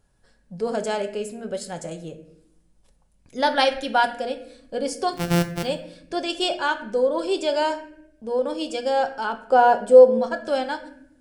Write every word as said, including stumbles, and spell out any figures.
दो हज़ार इक्कीस में बचना चाहिए। लव लाइफ की बात करें, रिश्तों करें तो देखिए आप दोनों ही जगह दोनों ही जगह आपका जो महत्व है ना